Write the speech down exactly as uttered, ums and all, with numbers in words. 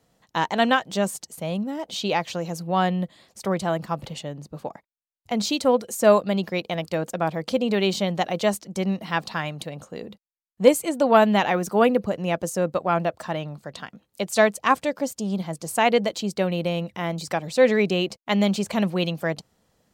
Uh, and I'm not just saying that. She actually has won storytelling competitions before. And she told so many great anecdotes about her kidney donation that I just didn't have time to include. This is the one that I was going to put in the episode but wound up cutting for time. It starts after Christine has decided that she's donating and she's got her surgery date, and then she's kind of waiting for it.